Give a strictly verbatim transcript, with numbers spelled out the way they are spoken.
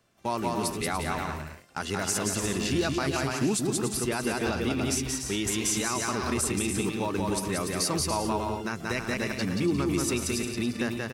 Polo industrial, a geração de energia a baixo custo propiciada pela Limes foi essencial para o crescimento do polo industrial de São Paulo na década de mil novecentos e trinta